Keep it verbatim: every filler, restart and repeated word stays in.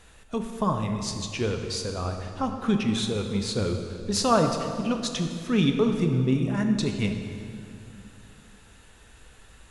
"Oh, fie, Missus Jervis," said I. "How could you serve me so? Besides, it looks too free both in me and to him."